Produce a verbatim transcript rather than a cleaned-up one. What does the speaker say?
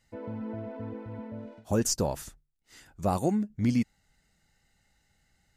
Holzdorf. Warum Militär